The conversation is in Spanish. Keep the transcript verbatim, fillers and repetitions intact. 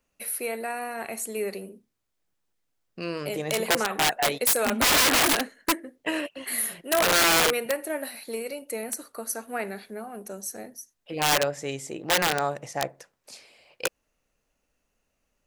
es fiel a Slytherin. Mm, Él, tiene él su es cosa malo, mala él, ahí. él se va con los malos. No, aunque también dentro de los Slytherin tienen sus cosas buenas, ¿no? Entonces, Claro, sí, sí. Bueno, no, exacto.